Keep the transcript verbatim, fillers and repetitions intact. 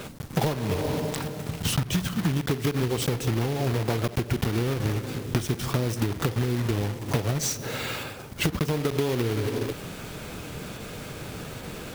Rome. Sous-titre unique objet de nos ressentiments, on en parlera peut-être tout à l'heure de, de cette phrase de Corneille dans Horace. Je présente d'abord le,